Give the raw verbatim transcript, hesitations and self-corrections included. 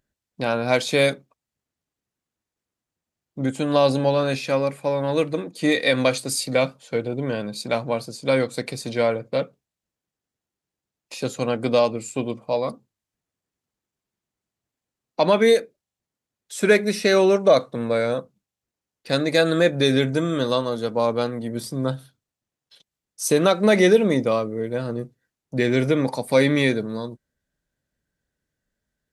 Yani her şeye bütün lazım olan eşyaları falan alırdım ki en başta silah söyledim yani. Silah varsa silah yoksa kesici aletler. İşte sonra gıdadır, sudur falan. Ama bir sürekli şey olurdu aklımda ya. Kendi kendime hep delirdim mi lan acaba ben gibisinden. Senin aklına gelir miydi abi böyle hani delirdim mi kafayı mı yedim lan?